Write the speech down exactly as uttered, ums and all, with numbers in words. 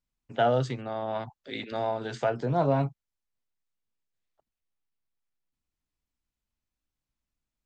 sentados y no, y no les falte nada.